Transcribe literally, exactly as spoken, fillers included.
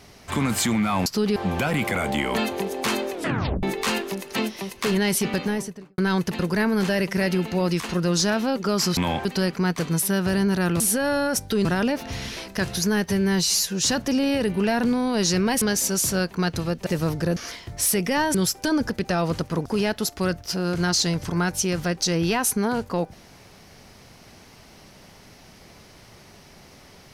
Национално студио Дарик Радио. единайсет и петнайсет регионалната програма на Дарик Радио Пловдив продължава. Гост в студиото е кметът на Северен Ралев за Стойно Ралев. Както знаете, наши слушатели, регулярно ежемесечно с кметовете в град. Сега ността на капиталовата програма, която според наша информация вече е ясна колко